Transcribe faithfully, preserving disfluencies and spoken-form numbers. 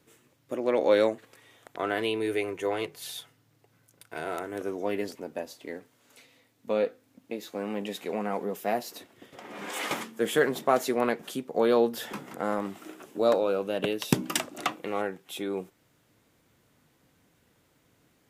put a little oil on any moving joints. Uh, I know the light isn't the best here, but basically, let me just get one out real fast. There's certain spots you want to keep oiled, um, well oiled that is, in order to